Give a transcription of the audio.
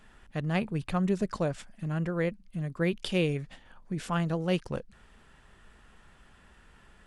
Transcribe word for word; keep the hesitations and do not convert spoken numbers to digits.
At night we come to the cliff, and under it, in a great cave, we find a lakelet.